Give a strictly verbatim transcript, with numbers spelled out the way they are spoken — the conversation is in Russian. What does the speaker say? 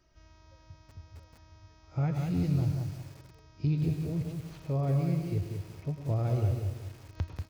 Афина, или пусть в туалете тупая.